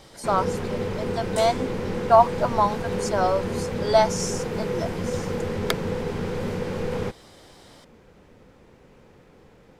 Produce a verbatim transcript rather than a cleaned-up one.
exhausted, and the men talked among themselves less and less.